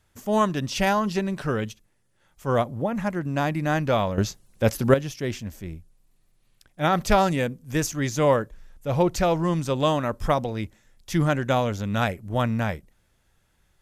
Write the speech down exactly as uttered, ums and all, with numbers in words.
informed and challenged and encouraged for uh, one hundred ninety-nine dollars. That's the registration fee. And I'm telling you, this resort, the hotel rooms alone are probably two hundred dollars a night, one night.